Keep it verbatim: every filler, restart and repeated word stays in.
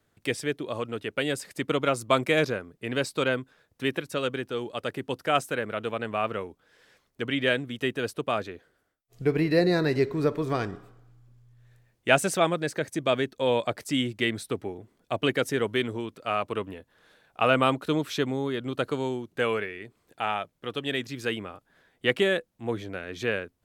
Ke světu a hodnotě peněz chci probrat s bankéřem, investorem, Twitter celebritou a taky podcasterem Radovanem Vávrou. Dobrý den, vítejte ve Stopáži. Dobrý den, Jane, děkuji za pozvání. Já se s váma dneska chci bavit o akcích GameStopu, aplikaci Robinhood a podobně. Ale mám k tomu všemu jednu takovou teorii a proto mě nejdřív zajímá, jak je možné, že